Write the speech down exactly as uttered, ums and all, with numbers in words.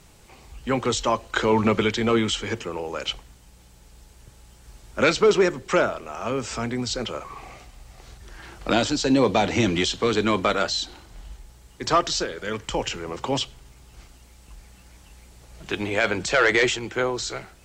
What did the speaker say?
Junker stock, old nobility, no use for Hitler and all that. I don't suppose we have a prayer now of finding the center. Well, now, since they know about him, do you suppose they know about us? It's hard to say. They'll torture him, of course. Didn't he have interrogation pills, sir?